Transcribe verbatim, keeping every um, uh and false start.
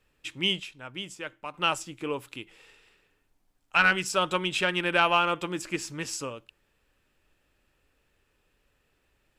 míč na víc jak patnáct kilovky. A navíc to na tom míči ani nedává anatomicky smysl.